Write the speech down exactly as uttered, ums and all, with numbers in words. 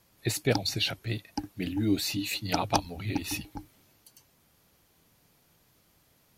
espérant s'échapper, mais lui aussi finira par mourir ici.